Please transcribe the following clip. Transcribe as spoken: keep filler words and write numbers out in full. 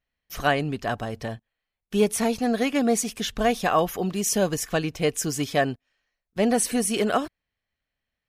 freien Mitarbeiter. Wir zeichnen regelmäßig Gespräche auf, um die Servicequalität zu sichern. Wenn das für Sie in Ordnung